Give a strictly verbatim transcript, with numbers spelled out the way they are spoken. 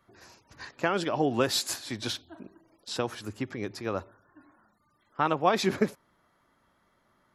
Karen's got a whole list. She's just selfishly keeping it together. Hannah, why should we...